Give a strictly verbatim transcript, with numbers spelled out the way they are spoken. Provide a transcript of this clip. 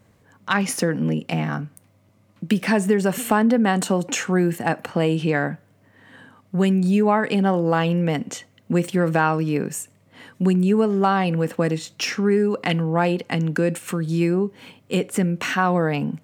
I certainly am. Because there's a fundamental truth at play here. When you are in alignment with your values, when you align with what is true and right and good for you, it's empowering